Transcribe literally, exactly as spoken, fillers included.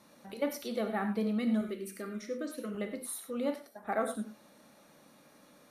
პირებს კიდევ რამდენიმე ნობელის გამოშვებას, რომლებიც სრულიად დაფარავს